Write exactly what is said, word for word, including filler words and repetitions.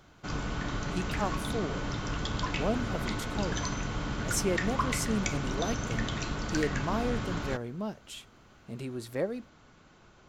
He caught four, one of each color. As he had never seen any like them, he admired them very much, and he was very